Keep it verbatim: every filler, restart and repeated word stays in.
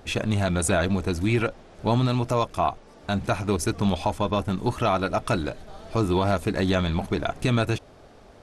شأنها مزاعم وتزوير، ومن المتوقع أن تحذو ست محافظات أخرى على الأقل حذوها في الأيام المقبلة. كما